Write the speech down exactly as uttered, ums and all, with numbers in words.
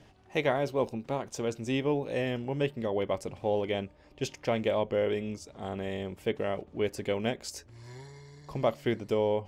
Hey guys, welcome back to Resident Evil. Um, we're making our way back to the hall again, just to try and get our bearings and um, figure out where to go next. Come back through the door,